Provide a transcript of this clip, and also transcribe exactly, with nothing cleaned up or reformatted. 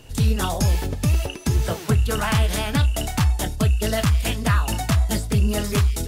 You know, so put your right hand up and put your left hand down and spin your lips